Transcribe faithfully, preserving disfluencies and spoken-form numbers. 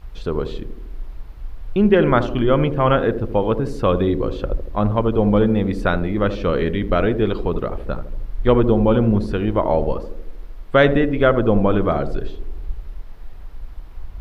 داشته باشید. این دل مشغولی‌ها می‌تواند اتفاقات ساده‌ای باشد. آنها به دنبال نویسندگی و شاعری برای دل خود رفتند، یا به دنبال موسیقی و آواز، و عده دیگر به دنبال ورزش.